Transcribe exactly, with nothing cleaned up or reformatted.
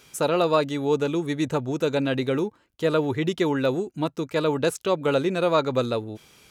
ಸರಳವಾಗಿ ಓದಲು ವಿವಿಧ ಭೂತಗನ್ನಡಿಗಳು, ಕೆಲವು ಹಿಡಿಕೆಯುಳ್ಳವು ಮತ್ತು ಕೆಲವು ಡೆಸ್ಕ್ಟಾಪ್ಗಳಲ್ಲಿ ನೆರವಾಗಬಲ್ಲವು.